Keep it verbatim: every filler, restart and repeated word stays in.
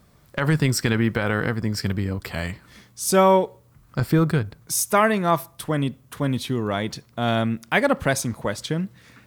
everything's going to be better. Everything's going to be okay. So I feel good. Starting off twenty twenty-two, right? Um, I got a pressing question.